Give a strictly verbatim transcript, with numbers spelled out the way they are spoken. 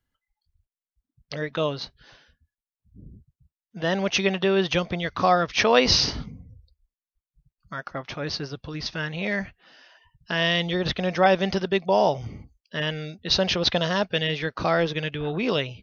There it goes. Then what you're going to do is jump in your car of choice. Our car of choice is the police van here. And you're just going to drive into the big ball. And essentially what's going to happen is your car is going to do a wheelie.